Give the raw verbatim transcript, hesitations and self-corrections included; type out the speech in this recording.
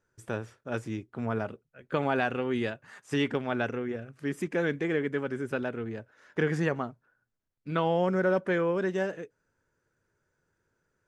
Estás así como a la, como a la rubia. Sí, como a la rubia. Físicamente creo que te pareces a la rubia. Creo que se llama. No, no era la peor. Ella,